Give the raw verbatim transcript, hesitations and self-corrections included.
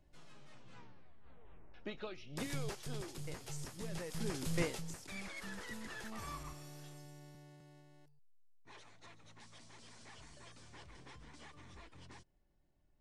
Because you too fits where the glue fits.